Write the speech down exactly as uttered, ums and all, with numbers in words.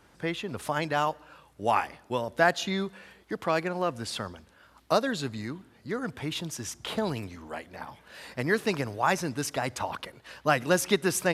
to find out why. Well, if that's you, you're probably going to love this sermon. Others of you, your impatience is killing you right now. And you're thinking, why isn't this guy talking? Like, let's get this thing